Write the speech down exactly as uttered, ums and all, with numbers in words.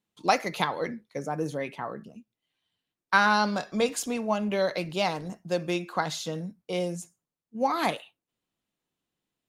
like a coward, because that is very cowardly, um, makes me wonder again, the big question is why?